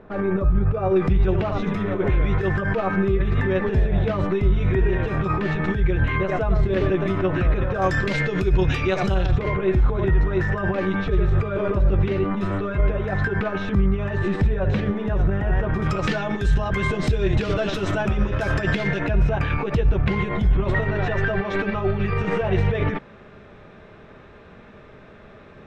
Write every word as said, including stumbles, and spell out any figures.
Наблюдал и видел ваши битвы, видел забавные ритмы. Это серьезные игры для тех, кто хочет выиграть. Я сам все это видел, когда он просто выпал. Я знаю, что происходит, твои слова ничего не стоят, просто верить не стоит. А я все дальше меняюсь, и все отжив меня знает. Забыть про самую слабость, он все идет дальше с нами. Мы так пойдем до конца, хоть это будет не просто. Начал с того, что на улице за респект.